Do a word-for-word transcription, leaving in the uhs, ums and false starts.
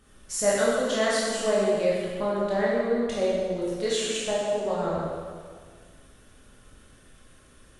said Uncle Jasper's wedding gift upon the dining room table with disrespectful bottom.